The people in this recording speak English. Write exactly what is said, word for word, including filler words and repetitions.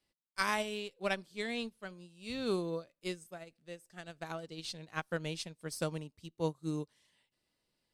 I, what I'm hearing from you is like this kind of validation and affirmation for so many people who